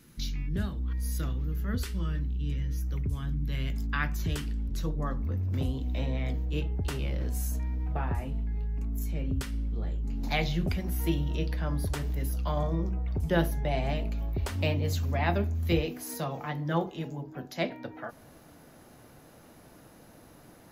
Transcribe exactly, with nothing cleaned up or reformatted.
you know. So the first one is the one that I take to work with me, and it is by Teddy Blake. As you can see, it comes with its own dust bag, and it's rather thick, so I know it will protect the purse.